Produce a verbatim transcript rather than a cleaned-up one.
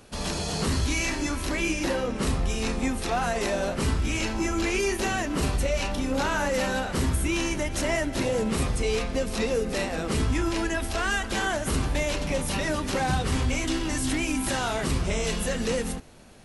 Give you freedom, give you fire, give you reason, take you higher. See the champions take the field now. Unify us, make us feel proud. In the streets our heads are lifted.